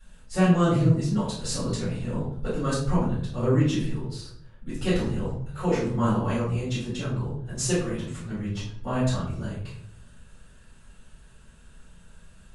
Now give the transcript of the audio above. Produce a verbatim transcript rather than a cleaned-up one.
Sandwine Hill is not a solitary hill, but the most prominent of a ridge of hills, with Kettle Hill a quarter of a mile away on the edge of the jungle and separated from the ridge by a tiny lake.